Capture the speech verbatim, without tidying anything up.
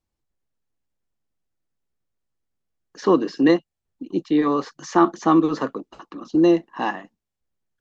そうですね。一応さん、三部作になってますね。はい。